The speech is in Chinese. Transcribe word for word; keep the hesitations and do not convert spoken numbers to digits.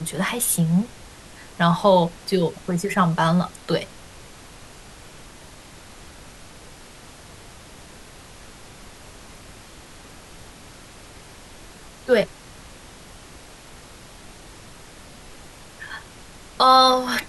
我觉得还行，然后就回去上班了。对。对。呃，